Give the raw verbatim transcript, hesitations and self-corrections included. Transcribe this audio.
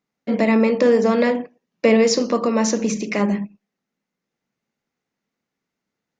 temperamento de Donald, pero es un poco más sofisticada.